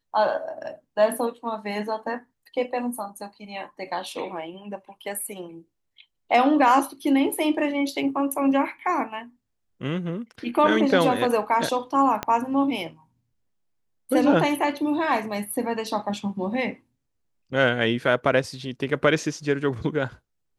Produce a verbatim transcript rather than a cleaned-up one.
Ah, dessa última vez eu até fiquei pensando se eu queria ter cachorro ainda, porque assim, é um gasto que nem sempre a gente tem condição de arcar, né? Uhum. E como Não, que a gente então, vai é, fazer? O é- cachorro tá lá, quase morrendo. Você pois não é. tem sete mil reais, mas você vai deixar o cachorro morrer? É, aí vai- aparece, de- tem que aparecer esse dinheiro de algum lugar.